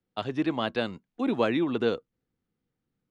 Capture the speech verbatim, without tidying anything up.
സാഹചര്യം മാറ്റാൻ ഒരു വഴിയുള്ളത്